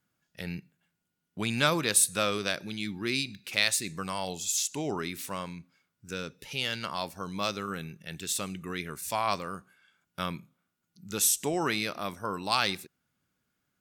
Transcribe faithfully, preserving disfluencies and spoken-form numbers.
And we notice, though, that when you read Cassie Bernall's story from the pen of her mother and, and to some degree her father, um, the story of her life